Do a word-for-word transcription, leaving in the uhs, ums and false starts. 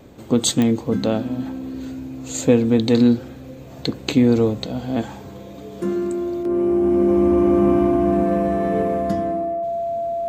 कुछ नहीं खोता है, फिर भी दिल तो क्यों रोता है।